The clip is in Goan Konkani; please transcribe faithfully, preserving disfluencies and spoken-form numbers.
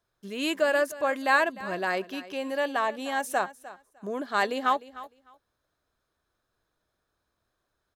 कसलीय गरज पडल्यार भलायकी केंद्र लागीं आसा म्हूण हालीं हांव